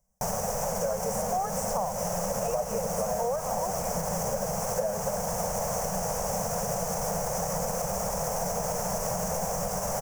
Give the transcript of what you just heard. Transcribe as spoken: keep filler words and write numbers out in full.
Sports talk. Aliens or movies.